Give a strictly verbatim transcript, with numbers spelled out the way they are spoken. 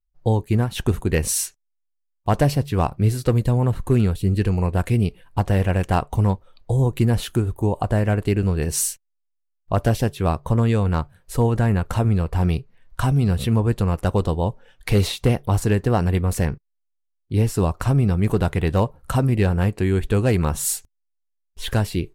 大きな祝福です。私たちは水と御霊の福音を信じる者だけに与えられたこの大きな祝福を与えられているのです。私たちはこのような壮大な神の民、神のしもべとなったことを決して忘れてはなりません。イエスは神の御子だけれど神ではないという人がいます。しかし、